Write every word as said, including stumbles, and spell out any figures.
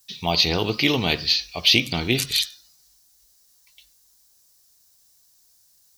Meitsje heel wat kilometers op syk nei Wyfkes.